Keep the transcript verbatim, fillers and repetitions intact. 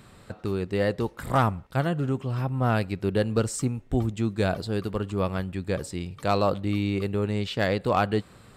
Satu itu yaitu kram, karena duduk lama gitu dan bersimpuh juga. So itu perjuangan juga sih. Kalau di Indonesia itu ada